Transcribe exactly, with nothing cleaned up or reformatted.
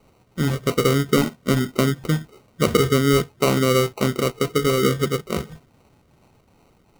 En esta provincia, entonces, la presión de Pablo a los contrapesos se volvió insoportable.